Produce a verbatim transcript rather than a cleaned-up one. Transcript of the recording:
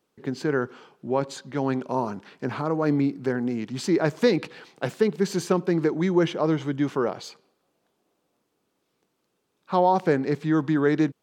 Consider what's going on and how do I meet their need. You see, I think, I think this is something that we wish others would do for us. How often, if you're berated